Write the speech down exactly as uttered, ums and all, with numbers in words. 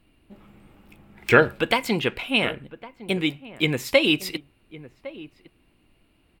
Sure. But that's in Japan. Sure. But that's in, in Japan. the in the States. In the, in the States. It,